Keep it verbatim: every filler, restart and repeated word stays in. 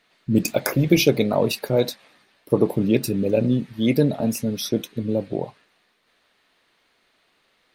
Mit akribischer Genauigkeit protokollierte Melanie jeden einzelnen Schritt im Labor.